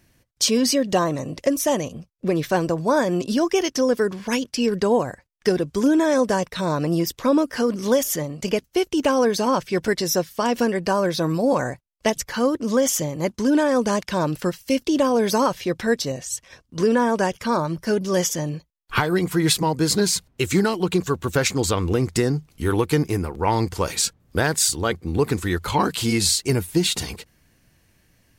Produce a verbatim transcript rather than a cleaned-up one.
Choose your diamond and setting. When you find the one, you'll get it delivered right to your door. Go to Blue Nile dot com and use promo code LISTEN to get fifty dollars off your purchase of five hundred dollars or more. That's code LISTEN at Blue Nile dot com for fifty dollars off your purchase. Blue Nile dot com, code LISTEN. Hiring for your small business? If you're not looking for professionals on LinkedIn, you're looking in the wrong place. That's like looking for your car keys in a fish tank.